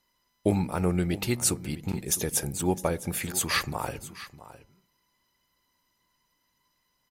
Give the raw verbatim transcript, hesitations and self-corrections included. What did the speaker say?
Um Anonymität zu bieten, ist der Zensurbalken viel zu schmal.